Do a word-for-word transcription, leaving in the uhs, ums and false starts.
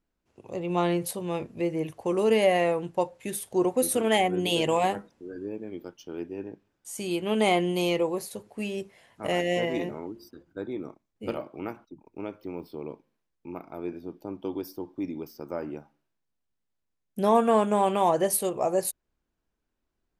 rimane, insomma, vede il colore è un po' più scuro. Mi Questo non faccio è vedere, nero, mi eh? faccio vedere, mi faccio vedere. Sì, non è nero, questo qui Ah, è è... carino, questo è carino. sì. Però un attimo, un attimo solo. Ma avete soltanto questo qui di questa taglia? No, no, no, no, adesso, adesso